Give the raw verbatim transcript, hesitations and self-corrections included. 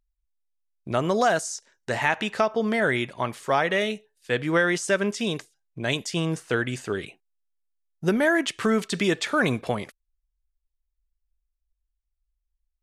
Nonetheless, the happy couple married on Friday, February seventeenth, nineteen thirty-three. The marriage proved to be a turning point